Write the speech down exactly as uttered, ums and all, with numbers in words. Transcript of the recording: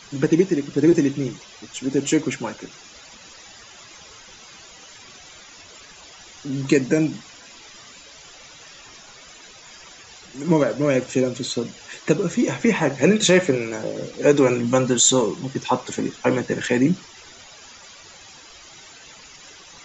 الكتابات اللي كتابات الاثنين بيتر تشيك وشمايكل جدا مرعب مرعب فعلا في الصد. طب في في حاجه، هل انت شايف ان ادوان فاندر سار ممكن يتحط في القائمه التاريخيه دي؟